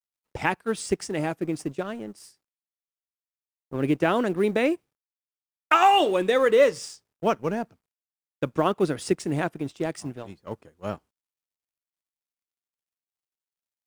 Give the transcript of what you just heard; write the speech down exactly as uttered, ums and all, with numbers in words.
Packers six and a half against the Giants. You want to get down on Green Bay? Oh, and there it is. What? What happened? The Broncos are six and a half against Jacksonville. Oh, okay, wow.